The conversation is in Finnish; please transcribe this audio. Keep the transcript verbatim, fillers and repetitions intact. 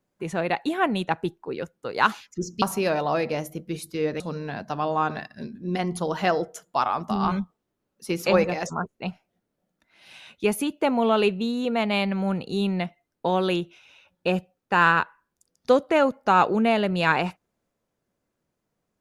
konkretisoida ihan niitä pikkujuttuja. Siis asioilla oikeasti pystyy jotenkin sun tavallaan mental health parantaa. Mm. Siis oikeasti. Ja sitten mulla oli viimeinen mun in oli, että toteuttaa unelmia ehkä